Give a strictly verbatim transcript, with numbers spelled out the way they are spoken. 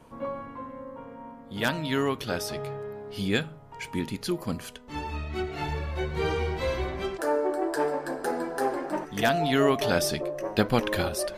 Young Euro Classic. Hier spielt die Zukunft. Young Euro Classic, der Podcast.